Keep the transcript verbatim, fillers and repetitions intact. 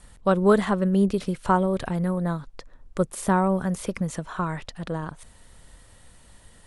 What would have immediately followed I know not, but sorrow and sickness of heart at last.